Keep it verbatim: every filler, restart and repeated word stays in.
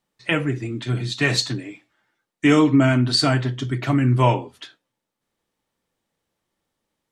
everything to his destiny, the old man decided to become involved.